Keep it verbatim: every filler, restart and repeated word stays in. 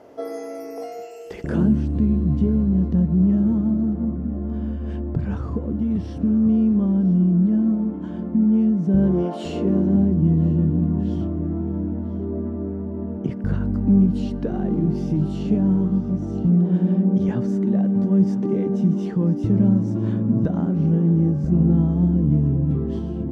Ты каждый день ото дня проходишь мимо меня, не замечаешь. И как мечтаю сейчас я взгляд твой встретить хоть раз, даже не знаешь.